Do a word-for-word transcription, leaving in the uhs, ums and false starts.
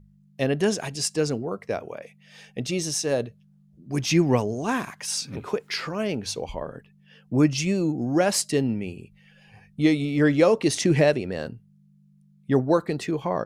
And it does, it just doesn't work that way. And Jesus said, would you relax and quit trying so hard? Would you rest in me? Your, your yoke is too heavy, man. You're working too hard.